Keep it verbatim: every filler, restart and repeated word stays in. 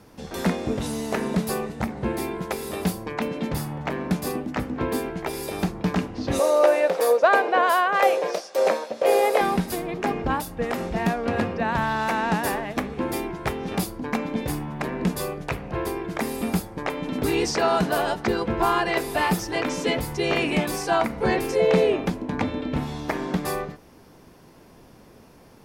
So your clothes are nice, and your finger popping paradise. We sure love to party back Slick City and so pretty.